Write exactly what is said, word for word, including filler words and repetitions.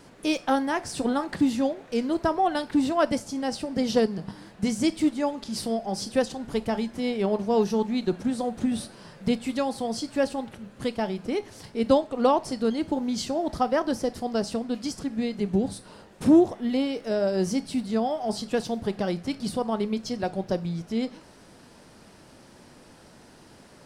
et un axe sur l'inclusion, et notamment l'inclusion à destination des jeunes, des étudiants qui sont en situation de précarité, et on le voit aujourd'hui de plus en plus d'étudiants sont en situation de précarité, et donc l'Ordre s'est donné pour mission, au travers de cette fondation, de distribuer des bourses pour les euh, étudiants en situation de précarité, qui soient dans les métiers de la comptabilité,